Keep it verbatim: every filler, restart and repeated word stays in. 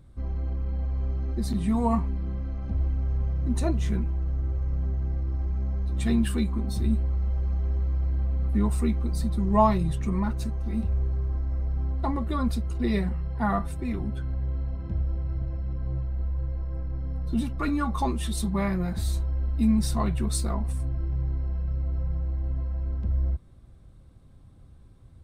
This is your intention to change frequency, for your frequency to rise dramatically, and we're going to clear our field. So just bring your conscious awareness inside yourself.